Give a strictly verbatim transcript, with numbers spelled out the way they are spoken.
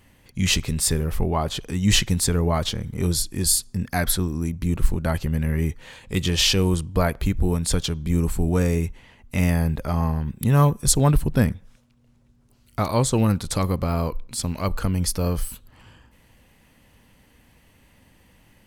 you should consider for watch. You should consider watching. It was it's an absolutely beautiful documentary. It just shows Black people in such a beautiful way, and um, you know, it's a wonderful thing. I also wanted to talk about some upcoming stuff.